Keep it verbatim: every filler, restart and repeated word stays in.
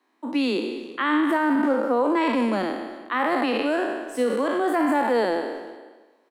बबी, आं जाहोनफोरखौ नायदोंमोन आरो बेफोर जोबोद मोजां जादों।